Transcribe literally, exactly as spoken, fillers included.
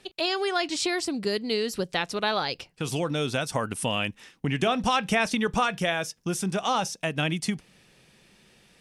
And we like to share some good news with That's What I Like. Because Lord knows that's hard to find. When you're done podcasting your podcast, listen to us at ninety-two.